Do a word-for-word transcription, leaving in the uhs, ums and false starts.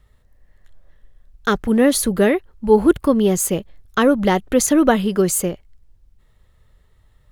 আপোনাৰ ছুগাৰ বহুত কমি আছে আৰু ব্লাড প্ৰেছাৰো বাঢ়ি গৈছে।